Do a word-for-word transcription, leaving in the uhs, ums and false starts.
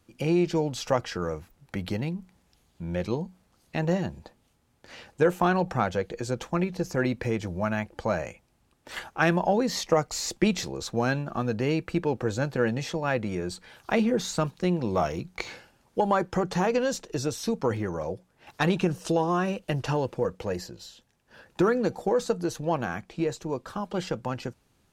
The age-old structure of beginning, middle, and end. Their final project is a twenty to thirty page one-act play. I am always struck speechless when, on the day people present their initial ideas, I hear something like, "Well, my protagonist is a superhero, and he can fly and teleport places. During the course of this one act, he has to accomplish a bunch of..."